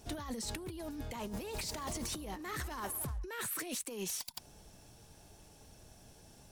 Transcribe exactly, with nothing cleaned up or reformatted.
Duales Studium, dein Weg startet hier. Mach was, mach's richtig.